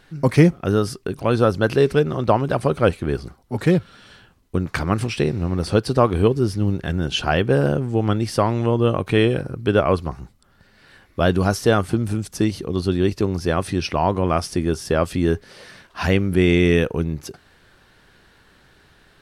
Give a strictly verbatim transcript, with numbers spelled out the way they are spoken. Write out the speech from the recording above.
Okay. Also das ist quasi so als Medley drin und damit erfolgreich gewesen. Okay. Und kann man verstehen, wenn man das heutzutage hört, ist es nun eine Scheibe, wo man nicht sagen würde, okay, bitte ausmachen. Weil du hast ja fünfundfünfzig oder so die Richtung sehr viel Schlagerlastiges, sehr viel Heimweh und